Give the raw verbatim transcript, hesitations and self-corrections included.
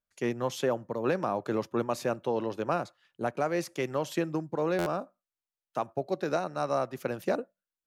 que no sea un problema o que los problemas sean todos los demás. La clave es que no siendo un problema, tampoco te da nada diferencial.